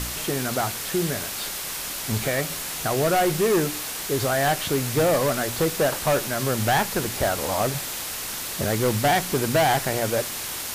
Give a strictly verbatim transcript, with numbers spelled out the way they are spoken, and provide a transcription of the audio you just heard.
in about two minutes. Okay? Now what I do is I actually go and I take that part number and back to the catalog, and I go back to the back. I have that